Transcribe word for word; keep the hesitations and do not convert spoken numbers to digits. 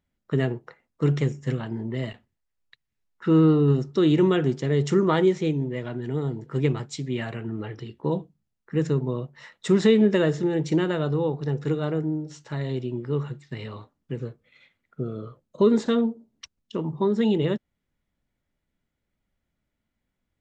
그냥 그렇게 해서 들어갔는데, 그, 또 이런 말도 있잖아요. 줄 많이 서 있는 데 가면은 그게 맛집이야라는 말도 있고, 그래서 뭐, 줄 서 있는 데가 있으면 지나다가도 그냥 들어가는 스타일인 것 같기도 해요. 그래서 그, 혼성? 좀 혼성이네요.